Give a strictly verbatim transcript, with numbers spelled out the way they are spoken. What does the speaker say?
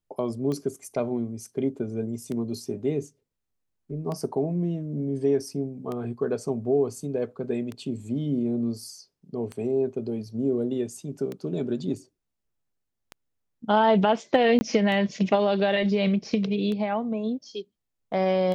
com as músicas que estavam escritas ali em cima dos C Ds. E nossa, como me, me veio assim uma recordação boa assim da época da M T V, anos noventa, dois mil ali assim, tu, tu lembra disso? Ai, bastante, né? Você falou agora de M T V, realmente.